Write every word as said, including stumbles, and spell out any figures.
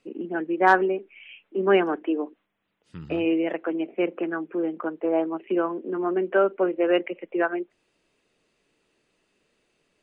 inolvidable e moi emotivo. Uh-huh. Eh, de recoñecer que non pude conter a emoción no momento pois de ver que efectivamente